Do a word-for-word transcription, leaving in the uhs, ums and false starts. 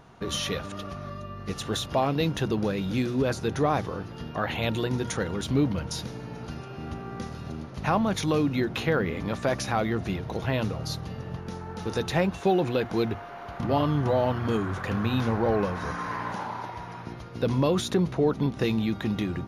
shift. It's responding to the way you, as the driver, are handling the trailer's movements. How much load you're carrying affects how your vehicle handles. With a tank full of liquid, one wrong move can mean a rollover. The most important thing you can do to